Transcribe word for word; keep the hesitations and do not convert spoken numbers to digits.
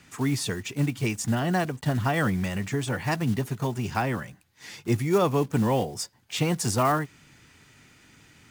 Research indicates nine out of ten hiring managers are having difficulty hiring. If you have open roles, chances are